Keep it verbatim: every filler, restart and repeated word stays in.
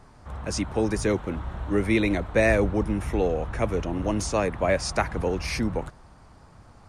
as he pulled it open, revealing a bare wooden floor covered on one side by a stack of old shoebooks.